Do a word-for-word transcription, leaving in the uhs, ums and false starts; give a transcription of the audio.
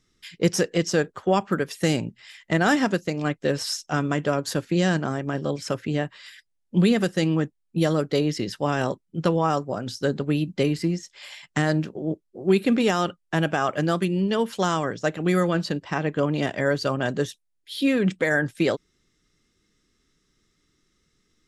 It's a, it's a cooperative thing. And I have a thing like this. Um, my dog, Sophia, and I, my little Sophia, we have a thing with yellow daisies, wild, the wild ones, the, the weed daisies. And we can be out and about and there'll be no flowers. Like we were once in Patagonia, Arizona, this huge barren field.